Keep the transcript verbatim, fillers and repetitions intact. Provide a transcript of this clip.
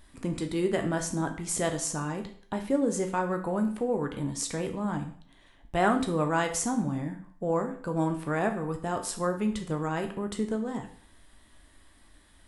Thing to do that must not be set aside, I feel as if I were going forward in a straight line, bound to arrive somewhere, or go on forever without swerving to the right or to the left.